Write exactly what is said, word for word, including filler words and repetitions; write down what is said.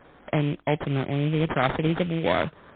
and ultimately the atrocities of war